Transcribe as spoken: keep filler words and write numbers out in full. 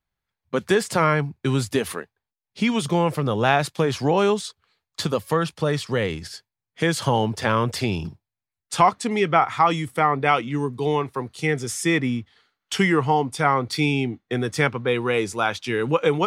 But this time, it was different. He was going from the last place Royals to the first place Rays, his hometown team. Talk to me about how you found out you were going from Kansas City to your hometown team in the Tampa Bay Rays last year. And what, and